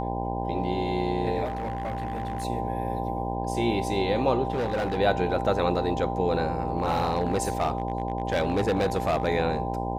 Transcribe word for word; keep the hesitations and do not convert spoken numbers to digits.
quindi avete fatto qualche viaggio insieme tipo? Sì sì, e mo l'ultimo grande viaggio in realtà siamo andati in Giappone, ma un mese fa, cioè un mese e mezzo fa praticamente.